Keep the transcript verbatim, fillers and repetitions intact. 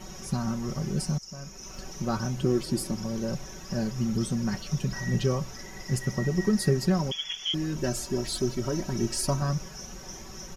هم روی iOS هستن و همینطور سیستم های ویندوز و مک میتونید همه جا استفاده بکنید. سرویس های آموزشی دستیار صوتی های الکسا هم